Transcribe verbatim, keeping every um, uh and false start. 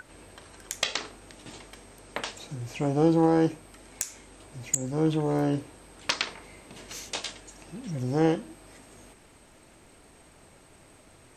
So we throw those away, we throw those away, get rid of that.